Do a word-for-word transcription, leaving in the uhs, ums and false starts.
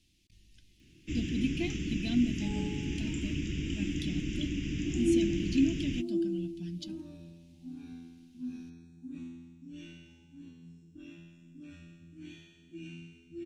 Dopodiché le gambe vengono portate rannicchiate insieme alle ginocchia che toccano la pancia.